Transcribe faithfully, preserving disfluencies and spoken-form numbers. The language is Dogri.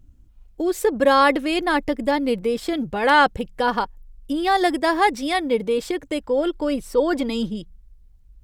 उस ब्राडवेऽ नाटक दा निर्देशन बड़ा फिक्का हा। इ'यां लगदा हा जि'यां निर्देशक दे कोल कोई सोझ नेईं ही।